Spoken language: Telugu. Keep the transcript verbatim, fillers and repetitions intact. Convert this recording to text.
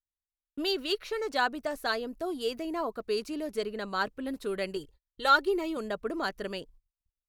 మీ వీక్షణ జాబితా సాయంతో ఏదైనా ఒక పేజీలో జరిగిన మార్పులను చూడండి, లాగిన్ అయి ఉన్నప్పుడు మాత్రమే.